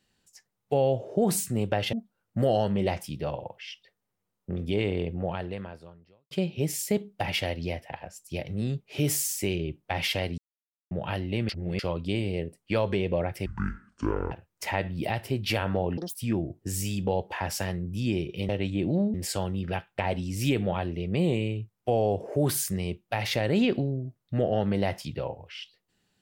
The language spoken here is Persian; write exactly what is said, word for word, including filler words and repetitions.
با حسن بشر معاملتی داشت. میگه معلم از آنجا که حس بشریت هست، یعنی حس بشری معلم شاگرد، یا به عبارت بهتر طبیعت جمال‌پرستی و زیبا پسندی انسانی او انسانی و غریزی معلمه با حسن بشره او معاملتی داشت.